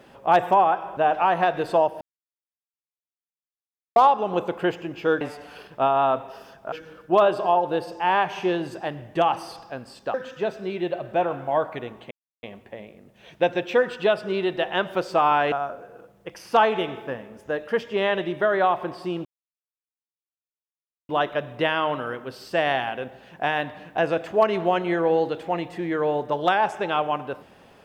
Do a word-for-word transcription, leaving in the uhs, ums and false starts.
I thought that I had this all. The problem with the Christian church is, uh, was all this ashes and dust and stuff. The church just needed a better marketing campaign. That the church just needed to emphasize uh, exciting things. That Christianity very often seemed like a downer. It was sad. And, and as a twenty-one-year-old, a twenty-two-year-old, the last thing I wanted to